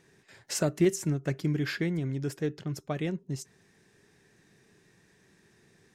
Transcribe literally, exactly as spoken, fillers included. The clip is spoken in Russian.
Соответственно, таким решениям недостает транспарентности